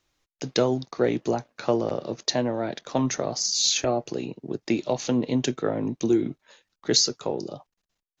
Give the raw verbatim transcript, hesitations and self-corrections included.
The dull grey-black colour of Tannerite contrasts sharply with the often intergrown blue chrysocolla.